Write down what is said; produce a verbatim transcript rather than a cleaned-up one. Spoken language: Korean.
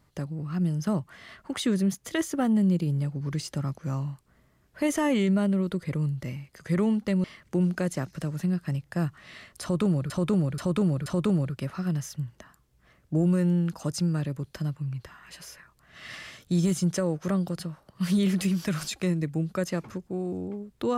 다고 하면서 혹시 요즘 스트레스 받는 일이 있냐고 물으시더라고요. 회사 일만으로도 괴로운데 그 괴로움 때문에 몸까지 아프다고 생각하니까 저도 모르, 저도 모르, 저도 모르, 저도 모르게 화가 났습니다. 몸은 거짓말을 못하나 봅니다 하셨어요. 이게 진짜 억울한 거죠. 일도 힘들어 죽겠는데 몸까지 아프고 또